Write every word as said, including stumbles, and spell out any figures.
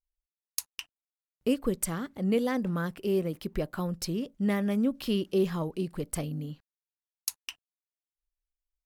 Equator nĩ landmark ĩ Laikipia County na Nanyuki ĩ hau Equator-inĩ.